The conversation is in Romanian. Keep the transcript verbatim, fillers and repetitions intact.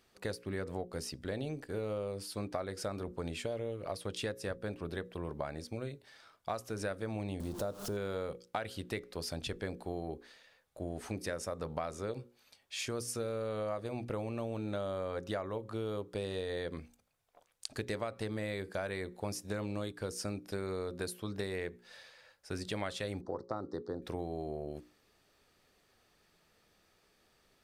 Podcastului Advocacy Planning. Sunt Alexandru Pănișoară, Asociația pentru Dreptul Urbanismului. Astăzi avem un invitat arhitect, o să începem cu, cu funcția sa de bază și o să avem împreună un dialog pe câteva teme care considerăm noi că sunt destul de, să zicem așa, importante pentru